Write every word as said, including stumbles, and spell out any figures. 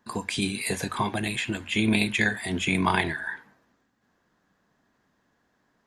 The typical key is a combination of G major and G minor.